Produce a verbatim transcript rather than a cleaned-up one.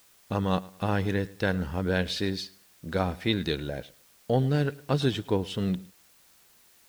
Ama ahiretten habersiz, gafildirler. Onlar azıcık olsun